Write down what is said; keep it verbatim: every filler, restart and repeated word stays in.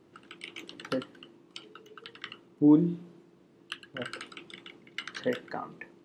pool of thread count.